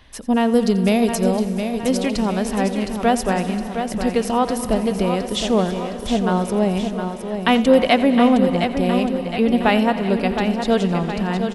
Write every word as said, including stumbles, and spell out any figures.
When I lived in Marysville, Mister Thomas hired an express wagon and took us all to spend a day at the shore, ten miles away. I enjoyed every moment of that day, even if I had to look after his children all the time.